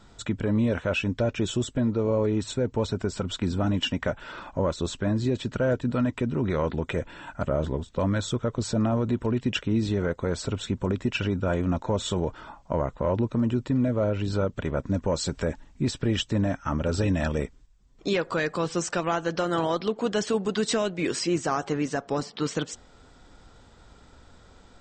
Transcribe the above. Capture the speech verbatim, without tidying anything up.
Srpski premijer Hašim Tači suspendovao je i sve posete srpskih zvaničnika. Ova suspenzija će trajati do neke druge odluke. Razlog tome su, kako se navodi, političke izjave koje srpski političari daju na Kosovu. Ovakva odluka, međutim, ne važi za privatne posete. Iz Prištine, Amra Zajneli. Iako je kosovska vlada donala odluku da se ubuduće odbiju svi zahtevi za posetu srpskih